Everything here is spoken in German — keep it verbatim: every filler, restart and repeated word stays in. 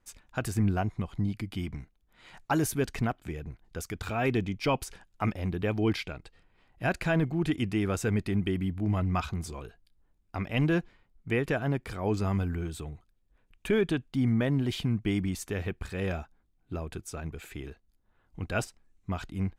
hat es im Land noch nie gegeben. Alles wird knapp werden, das Getreide, die Jobs, am Ende der Wohlstand. Er hat keine gute Idee, was er mit den Babyboomern machen soll. Am Ende wählt er eine grausame Lösung. »Tötet die männlichen Babys der Hebräer«, lautet sein Befehl. Und das macht ihn